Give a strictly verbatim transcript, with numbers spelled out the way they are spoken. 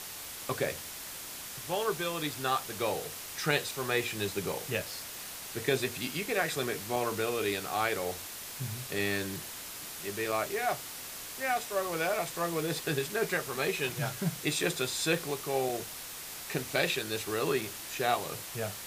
Okay. Vulnerability is not the goal. Transformation is the goal. Yes. Because if you, you can actually make vulnerability an idol, mm-hmm. and you'd be like, yeah, yeah, I struggle with that. I struggle with this. There's no transformation. Yeah. It's just a cyclical confession that's really shallow. Yeah.